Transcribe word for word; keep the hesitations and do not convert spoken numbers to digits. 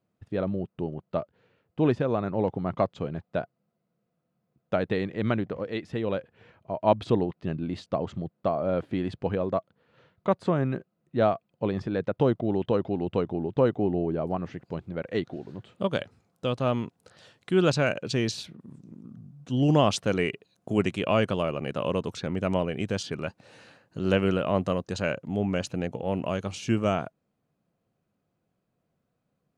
että vielä muuttuu, mutta tuli sellainen olo, kun mä katsoin, että tai tein, en mä nyt, ei, se ei ole absoluuttinen listaus, mutta äh, fiilispohjalta katsoin ja olin silleen, että toi kuuluu, toi kuuluu, toi kuuluu, toi kuuluu ja One Trick Point Never ei kuulunut. Okei. Okay. Tota, kyllä se siis lunasteli kuitenkin aika lailla niitä odotuksia, mitä mä olin itse sille levylle antanut, ja se mun mielestä niin kuin on aika syvä